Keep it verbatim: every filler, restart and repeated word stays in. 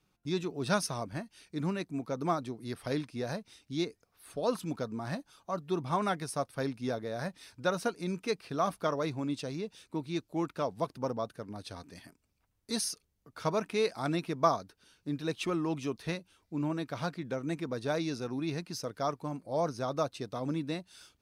ये जो ओझा साहब हैं, इन्होंने एक मुकदमा जो ये फाइल किया है, ये फॉल्स मुकदमा है और दुर्भावना के साथ फाइल किया गया है। दरअसल इनके खिलाफ कार्रवाई होनी चाहिए क्योंकि ये कोर्ट का वक्त बर्बाद करना चाहते हैं। इस खबर के आने के बाद इंटेलेक्चुअल लोग जो थे उन्होंने कहा कि डरने के बजाय ये ज़रूरी है कि सरकार को हम और ज़्यादा चेतावनी दें,